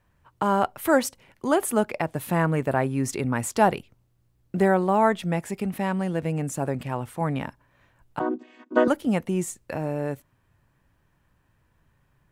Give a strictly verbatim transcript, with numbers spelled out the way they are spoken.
Uh, first, let's look at the family that I used in my study. They're a large Mexican family living in Southern California. Uh, looking at these uh,